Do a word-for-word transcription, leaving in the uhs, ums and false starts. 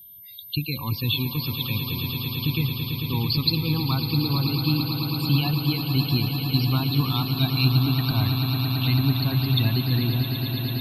ठीक है, और सेशन को सब्सक्राइब करें। ठीक है, तो सबसे पहले हम बात करने वाले कि सीआरपीएफ देखिए इस बार जो आपका एडमिट कार्ड एडमिट कार्ड जो जारी करेगा